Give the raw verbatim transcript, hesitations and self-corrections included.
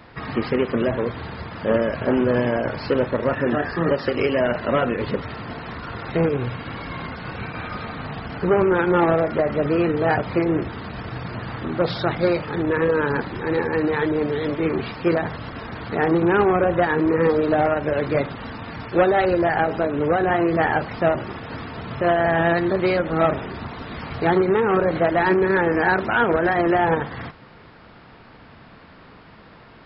في شريط له أن صلة الرحم تصل إلى رابع جد. إيه ما ما ورد دليل، لكن بالصحيح أنها أنا أنا يعني أنا عندي مشكلة، يعني ما ورد أنها إلى رابع جد ولا إلى أقل ولا إلى أكثر. فالذي يظهر يعني ما ورد لأنها إلى أربعة ولا إلى